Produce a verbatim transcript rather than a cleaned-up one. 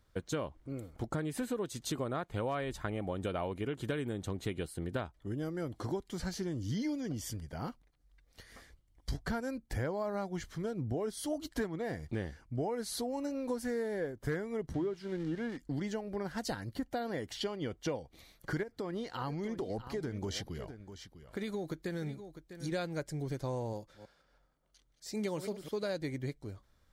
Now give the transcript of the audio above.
였죠. 음. 북한이 스스로 지치거나 대화의 장에 먼저 나오기를 기다리는 정책이었습니다. 왜냐하면 그것도 사실은 이유는 있습니다. 북한은 대화를 하고 싶으면 뭘 쏘기 때문에 네. 뭘 쏘는 것에 대응을 보여주는 일을 우리 정부는 하지 않겠다는 액션이었죠. 그랬더니 아무 일도 없게 된 것이고요. 그리고 그때는, 그리고 그때는 이란 같은 곳에 더 신경을 쏟, 쏟아야 되기도 했고요.